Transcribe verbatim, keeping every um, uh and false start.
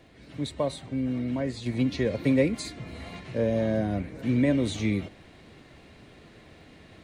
Um espaço com mais de vinte atendentes, é, em menos de